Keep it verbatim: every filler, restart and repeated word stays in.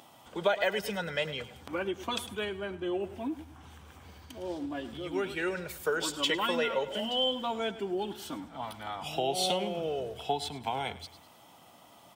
We bought everything on the menu. Very first day when they opened, oh my God. You were here when the first the Chick-fil-A opened? All the way to Wholesome. Oh no. Wholesome? Oh. Wholesome vibes.